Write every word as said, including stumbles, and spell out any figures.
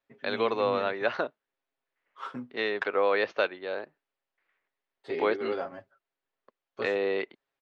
el Ni, ni gordo de idea. Navidad. Eh, pero ya estaría, ¿eh? Sí, yo Pues, creo que también. Pues eh,